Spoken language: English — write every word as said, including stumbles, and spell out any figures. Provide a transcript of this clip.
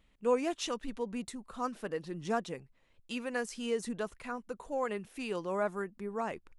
Nor yet shall people be too confident in judging, even as he is who doth count the corn in field or ever it be ripe.